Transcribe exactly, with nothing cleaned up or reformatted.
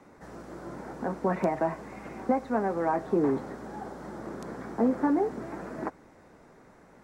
Oh, whatever. Let's run over our cues. Are you coming?